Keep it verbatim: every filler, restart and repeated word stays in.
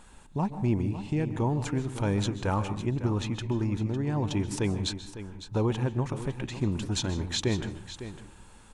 Like Mimi, he had gone through the phase of doubt and inability to believe in the reality of things, though it had not affected him to the same extent.